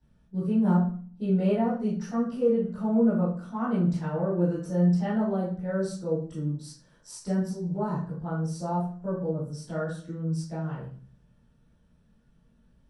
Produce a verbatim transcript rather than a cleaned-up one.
Looking up, he made out the truncated cone of a conning tower with its antenna-like periscope tubes stenciled black upon the soft purple of the star-strewn sky.